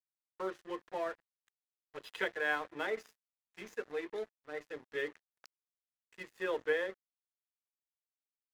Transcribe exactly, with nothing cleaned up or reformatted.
first look part. Let's check it out. Nice, decent label, nice and big. Peace Hill bag.